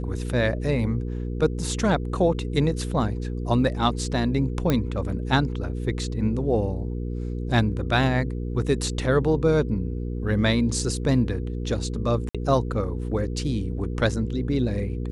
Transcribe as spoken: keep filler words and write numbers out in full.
with fair aim, but the strap caught in its flight on the outstanding point of an antler fixed in the wall, and the bag, with its terrible burden, remained suspended just above the alcove where tea would presently be laid.